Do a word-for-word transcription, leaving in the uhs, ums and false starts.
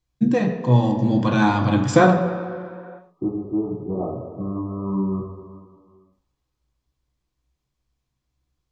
Como, como para, para empezar. Sí, sí, sí, mira, mm,